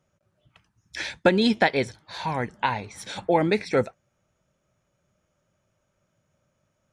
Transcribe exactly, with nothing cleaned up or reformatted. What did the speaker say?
Beneath that is hard ice, or a mixture of